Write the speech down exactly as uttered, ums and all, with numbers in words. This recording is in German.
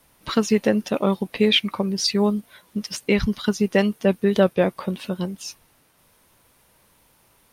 Präsident der Europäischen Kommission und ist Ehrenpräsident der Bilderberg-Konferenz.